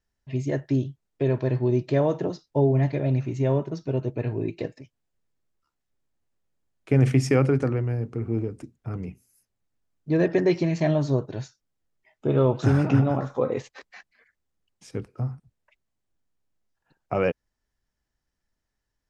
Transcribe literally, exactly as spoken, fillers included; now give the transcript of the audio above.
beneficie a ti, pero perjudique a otros, o una que beneficie a otros, pero te perjudique a ti. Que beneficie a otro y tal vez me perjudique a ti- a mí. Yo depende de quiénes sean los otros, pero sí me inclino más por eso. ¿Cierto? A ver,